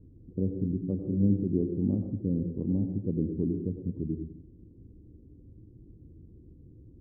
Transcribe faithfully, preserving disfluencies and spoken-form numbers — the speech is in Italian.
presso il Dipartimento di Automatica e Informatica del Politecnico di